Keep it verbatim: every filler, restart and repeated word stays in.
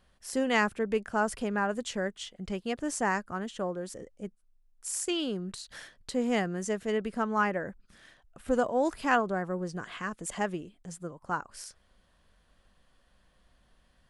Soon after, Big Klaus came out of the church, and taking up the sack on his shoulders, it, it seemed to him as if it had become lighter, for the old cattle driver was not half as heavy as Little Klaus.